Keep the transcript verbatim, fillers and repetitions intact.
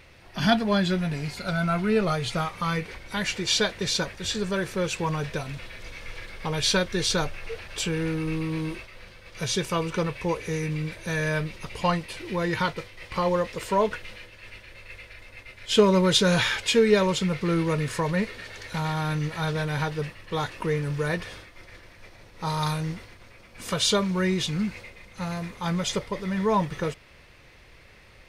I had the wires underneath, and then I realised that I'd actually set this up. This is the very first one I'd done, and I set this up to as if I was going to put in um, a point where you had to power up the frog. So there was uh, two yellows and a blue running from it, and, and then I had the black, green and red, and for some reason um, I must have put them in wrong, because